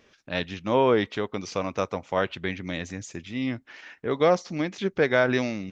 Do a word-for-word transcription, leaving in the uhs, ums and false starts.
é, de noite, ou quando o sol não tá tão forte, bem de manhãzinha cedinho. Eu gosto muito de pegar ali um.